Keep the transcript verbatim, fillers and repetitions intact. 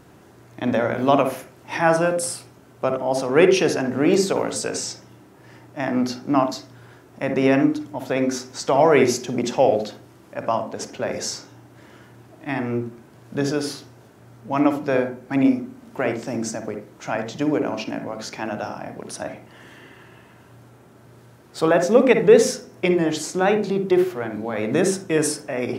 And there are a lot of hazards, but also riches and resources, and not, at the end of things, stories to be told about this place. And this is one of the many great things that we try to do at Ocean Networks Canada, I would say. So let's look at this in a slightly different way. This is a